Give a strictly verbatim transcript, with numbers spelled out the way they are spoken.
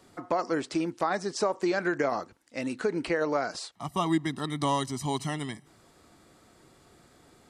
Butler's team finds itself the underdog, and he couldn't care less. I thought we've been underdogs this whole tournament.